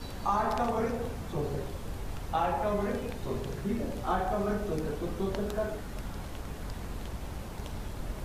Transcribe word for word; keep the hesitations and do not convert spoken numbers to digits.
आठ का वर्ग चौसठ, आठ का वर्ग चौसठ, ठीक है, आठ का वर्ग चौसठ, तो चौसठ का